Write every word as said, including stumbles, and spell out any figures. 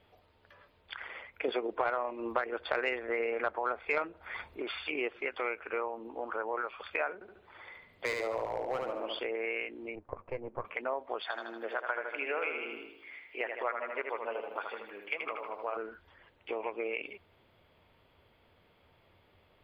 que se ocuparon varios chalés de la población, y sí, es cierto que creó un, un revuelo social, pero bueno, no sé ni por qué ni por qué no, pues han desaparecido y, y actualmente pues no hay ocupación del tiempo, con lo cual yo creo que